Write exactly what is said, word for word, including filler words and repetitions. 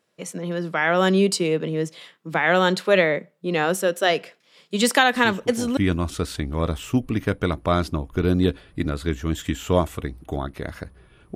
and then he was viral on YouTube and he was viral on Twitter, you know? So it's like, you just gotta kind of... It's... Ouvir a Nossa Senhora, súplica pela paz na Ucrânia e nas regiões que sofrem com a guerra.